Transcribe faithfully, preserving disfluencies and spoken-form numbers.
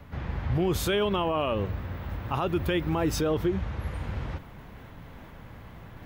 Museo Naval. I had to take my selfie.